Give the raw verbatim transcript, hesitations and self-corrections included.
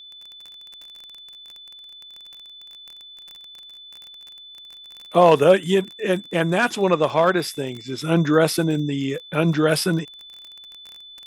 Oh, the you, and and that's one of the hardest things is undressing in the undressing